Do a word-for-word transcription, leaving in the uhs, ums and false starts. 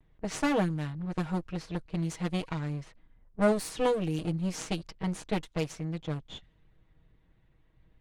A sallow man with a hopeless look in his heavy eyes rose slowly in his seat and stood facing the judge.